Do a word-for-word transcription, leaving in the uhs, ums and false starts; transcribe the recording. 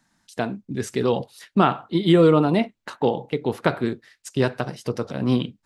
きたんですけど、まあ、いろいろなね、過去結構深く付き合った人とかに、